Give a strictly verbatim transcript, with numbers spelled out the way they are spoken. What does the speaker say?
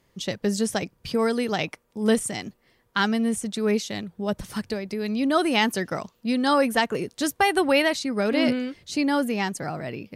is just like purely like, listen, I'm in this situation. What the fuck do I do? And you know the answer, girl. You know exactly. Just by the way that she wrote mm-hmm. it, she knows the answer already.